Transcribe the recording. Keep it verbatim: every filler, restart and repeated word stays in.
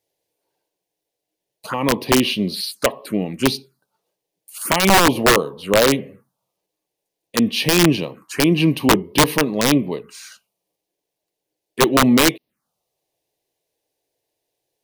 connotations stuck to them. Just find those words, right? And change them. Change them to a different language. It will make